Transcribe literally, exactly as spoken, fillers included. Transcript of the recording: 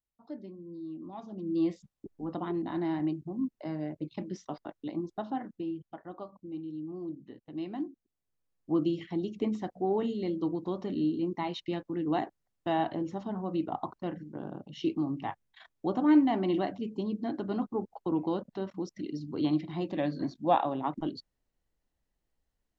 أعتقد إن معظم الناس، وطبعا أنا منهم، آه، بنحب السفر لأن السفر بيخرجك من المود تماما، وبيخليك تنسى كل الضغوطات اللي أنت عايش فيها طول الوقت. فالسفر هو بيبقى أكتر آه، شيء ممتع. وطبعا من الوقت للتاني بنقدر بنخرج خروجات في وسط الأسبوع، يعني في نهاية الأسبوع أو العطلة الأسبوع.